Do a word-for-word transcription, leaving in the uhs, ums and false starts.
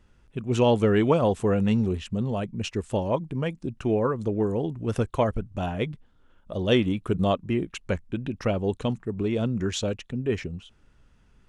It was all very well for an Englishman like Mister Fogg to make the tour of the world with a carpet-bag. A lady could not be expected to travel comfortably under such conditions.